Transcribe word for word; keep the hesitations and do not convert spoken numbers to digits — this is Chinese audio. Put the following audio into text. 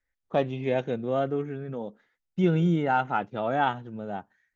会计学很多都是那种定义呀、法条呀什么的，